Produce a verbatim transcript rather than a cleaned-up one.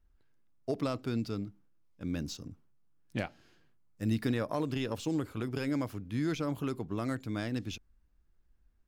oplaadpunten en mensen. Ja. En die kunnen jou alle drie afzonderlijk geluk brengen, maar voor duurzaam geluk op lange termijn heb je